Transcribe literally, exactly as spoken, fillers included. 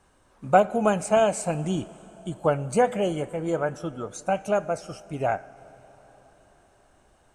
Va començar a ascendir i quan ja creia que havia vençut l'obstacle va sospirar.